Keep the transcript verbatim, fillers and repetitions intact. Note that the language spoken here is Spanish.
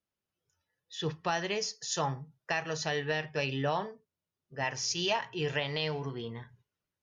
Sus padres son Carlos Alberto Ayllón García y Renee Urbina.